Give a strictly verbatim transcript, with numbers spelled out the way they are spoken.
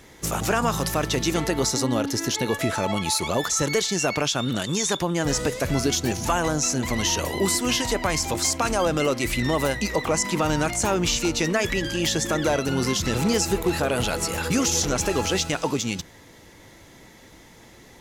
W ramach otwarcia dziewiątego sezonu artystycznego Filharmonii Suwałk serdecznie zapraszam na niezapomniany spektakl muzyczny Violence Symphony Show. Usłyszycie Państwo wspaniałe melodie filmowe i oklaskiwane na całym świecie najpiękniejsze standardy muzyczne w niezwykłych aranżacjach. Już trzynastego września o godzinie